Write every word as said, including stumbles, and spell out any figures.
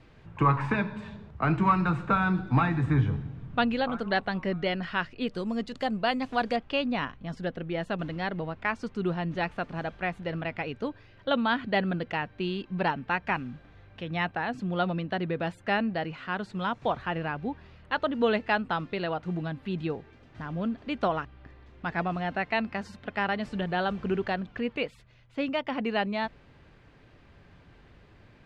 to accept and to understand my decision. Panggilan untuk datang ke Den Haag itu mengejutkan banyak warga Kenya yang sudah terbiasa mendengar bahwa kasus tuduhan jaksa terhadap presiden mereka itu lemah dan mendekati berantakan. Kenyatta semula meminta dibebaskan dari harus melapor hari Rabu atau dibolehkan tampil lewat hubungan video, namun ditolak. Mahkamah mengatakan kasus perkaranya sudah dalam kedudukan kritis sehingga kehadirannya